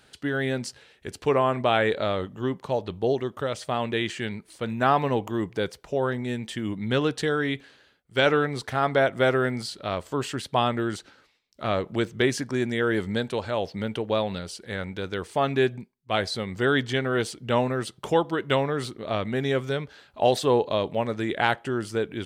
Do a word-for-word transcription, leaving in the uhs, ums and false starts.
experience. It's put on by a group called the Boulder Crest Foundation. Phenomenal group that's pouring into military veterans, combat veterans, uh, first responders, uh, with basically in the area of mental health, mental wellness. And uh, they're funded by some very generous donors, corporate donors, uh, many of them. Also, uh, one of the actors that is